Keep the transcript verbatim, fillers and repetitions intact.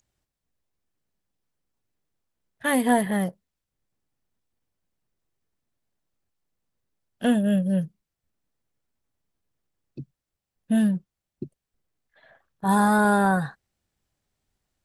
はいはいはい。うんうんうん。うん。ああ。